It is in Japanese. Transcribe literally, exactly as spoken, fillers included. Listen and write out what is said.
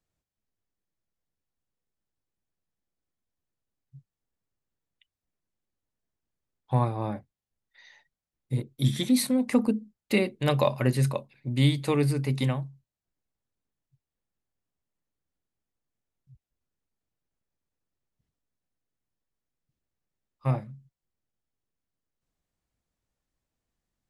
はいはい。え、イギリスの曲ってなんかあれですか？ビートルズ的な？はい。